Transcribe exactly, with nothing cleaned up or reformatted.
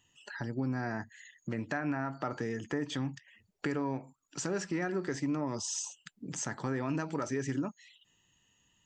alguna ventana, parte del techo, pero ¿sabes qué? Algo que sí nos sacó de onda, por así decirlo,